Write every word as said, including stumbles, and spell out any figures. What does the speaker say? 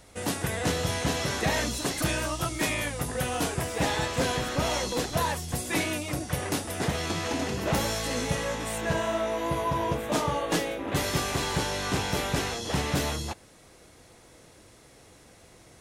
Dances till the mirror shatters, marble plasticine. Loves to hear the snow falling.